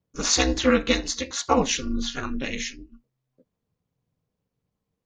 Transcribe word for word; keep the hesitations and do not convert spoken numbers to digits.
The Center Against Expulsions Foundation.